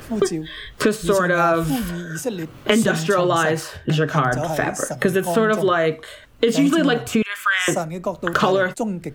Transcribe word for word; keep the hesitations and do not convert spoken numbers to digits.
to sort of industrialize jacquard fabric, because it's sort of like, it's usually like two different color